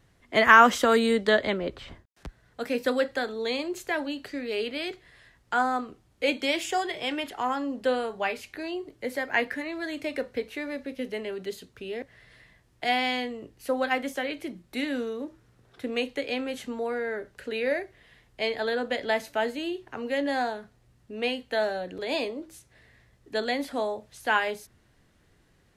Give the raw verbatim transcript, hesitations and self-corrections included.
and I'll show you the image. Okay, so with the lens that we created, um, it did show the image on the white screen, except I couldn't really take a picture of it because then it would disappear. And so what I decided to do to make the image more clear and a little bit less fuzzy, I'm gonna make the lens, the lens hole size